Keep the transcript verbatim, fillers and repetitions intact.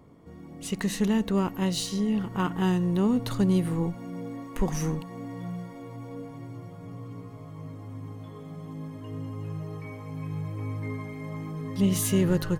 c'est que cela doit agir à un autre niveau pour vous. Laissez votre